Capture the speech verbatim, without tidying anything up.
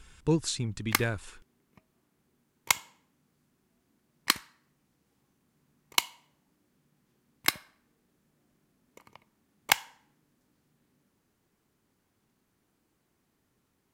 Both seemed to be deaf.